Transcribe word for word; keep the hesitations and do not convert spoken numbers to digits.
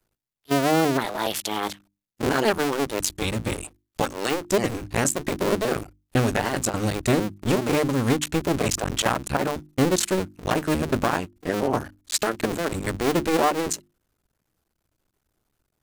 You ruined my life, Dad. Not everyone gets B two B, but LinkedIn has the people who do. And with ads on LinkedIn, you'll be able to reach people based on job title, industry, likelihood to buy, and more. Start converting your B two B audience